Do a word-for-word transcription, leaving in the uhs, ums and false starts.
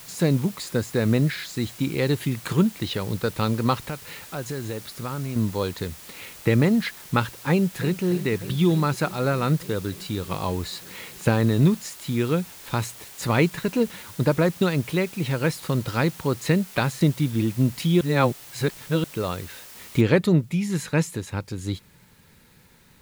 Sein Wuchs, dass der Mensch sich die Erde viel gründlicher untertan gemacht hat, als er selbst wahrnehmen wollte. Der Mensch macht ein Drittel der Biomasse aller Landwirbeltiere aus. Seine Nutztiere fast zwei Drittel und da bleibt nur ein kläglicher Rest von drei Prozent. Das sind die wilden Tiere. Die Rettung dieses Restes hatte sich